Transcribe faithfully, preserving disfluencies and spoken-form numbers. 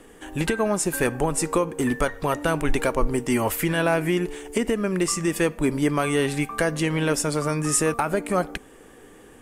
Il était commencé à faire bon petit cob et il pas de temps pour être capable de mettre en fin dans la ville et était même décidé de faire premier mariage le quatre juin mille neuf cent soixante-dix-sept avec un